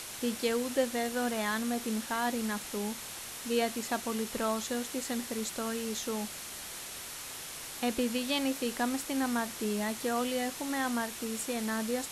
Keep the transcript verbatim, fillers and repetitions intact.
δικαιούνται δε δωρεάν με την χάριν αυτού, δια της απολυτρώσεως της εν Χριστώ Ιησού. Επειδή γεννηθήκαμε στην αμαρτία και όλοι έχουμε αμαρτήσει ενάντια